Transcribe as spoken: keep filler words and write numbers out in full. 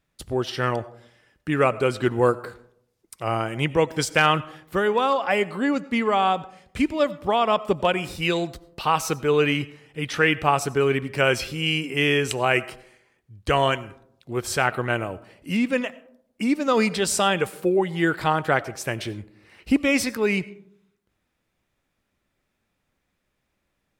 Sports Journal. B-Rob does good work, uh, and he broke this down very well. I agree with B-Rob. People have brought up the Buddy Hield possibility, a trade possibility, because he is like done with Sacramento. Even, even though he just signed a four-year contract extension, he basically